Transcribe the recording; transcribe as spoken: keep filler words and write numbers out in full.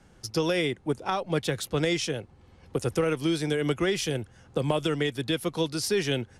was delayed without much explanation. With the threat of losing their immigration, the mother made the difficult decision